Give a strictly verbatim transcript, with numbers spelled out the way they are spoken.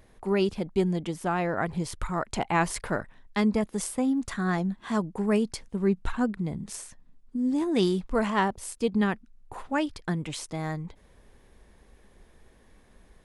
great had been the desire on his part to ask her, and at the same time how great the repugnance. Lily, perhaps, did not quite understand.